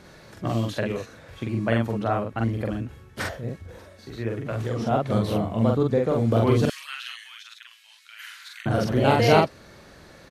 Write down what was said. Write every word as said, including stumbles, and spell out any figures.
No, no, en sèrio. O sigui, em vaig enfonsar anímicament. Sí? Sí, sí, de veritat. Ja ho saps, doncs, el batut té que un batut... Espinaca.